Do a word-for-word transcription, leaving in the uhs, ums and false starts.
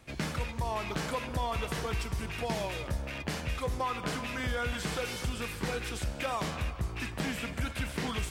Come on, come on, the French people. Come on to me and listen to the French ska. It is a beautiful